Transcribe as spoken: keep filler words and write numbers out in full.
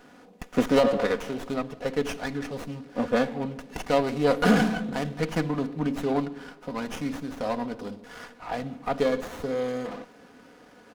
Das gesamte Package? Das gesamte Package eingeschossen. Okay. Und ich glaube hier ein Päckchen Munition vom Einschießen ist da auch noch mit drin. Ein hat ja jetzt äh,